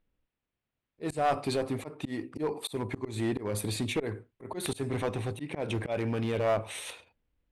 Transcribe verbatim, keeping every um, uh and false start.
Esatto, esatto, infatti io sono più così, devo essere sincero, e per questo ho sempre fatto fatica a giocare in maniera